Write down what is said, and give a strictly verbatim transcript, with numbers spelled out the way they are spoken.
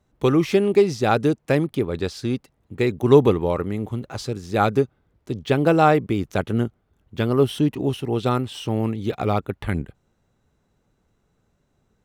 Pollution گٔے زیادٕ تَمہِ کہِ وجہ سۭتۍ گٔے گلوبل وارمنگ ہُنٛد اثر زیادٕ تہٕ جنگل آیہِ بیٚیہِ ژٹنہٕ جنگلو سۭتۍ اوس روزان سون یہِ علاقہٕ ٹھنڈٕ۔